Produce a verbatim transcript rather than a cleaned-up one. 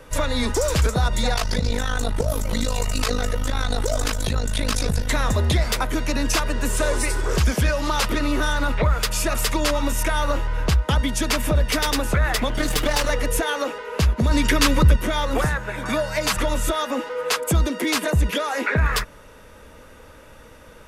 Front of you, the lobby out Benihana. We all eating like a diner. Young king to the comma. I cook it and chop it to serve it. The Ville my Benihana. Chef school, I'm a scholar. I be drinking for the commas. My bitch bad like a Tyler. Money coming with the problems. Lil Ace gon' solve them. Till them peas, that's a garden.